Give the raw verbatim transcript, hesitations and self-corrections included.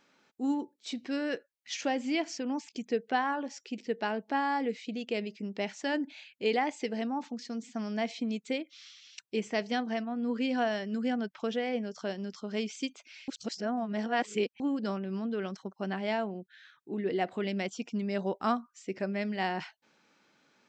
où tu peux choisir selon ce qui te parle, ce qui ne te parle pas, le feeling avec une personne. Et là, c'est vraiment en fonction de son affinité. Et ça vient vraiment nourrir, euh, nourrir notre projet et notre, notre réussite. En Merva, c'est où dans le monde de l'entrepreneuriat où, où le- la problématique numéro un, c'est quand même la,